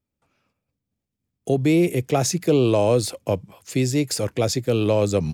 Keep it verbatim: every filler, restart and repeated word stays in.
obey a classical laws of physics or classical laws of